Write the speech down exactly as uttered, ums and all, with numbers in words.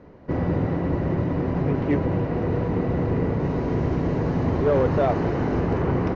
Thank you. Yo, what's up?